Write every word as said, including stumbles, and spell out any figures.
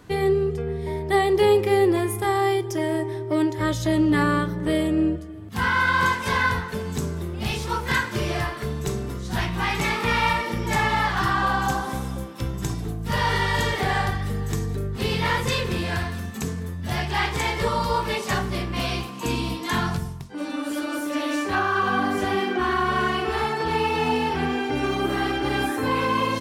Kind, dein Denken ist eitel und haschen nach Wind. Vater, ich ruf nach dir, streck meine Hände aus. Fülle, wieder sie mir, begleite du mich auf dem Weg hinaus. Du suchst mich aus in meinem Leben, du findest mich.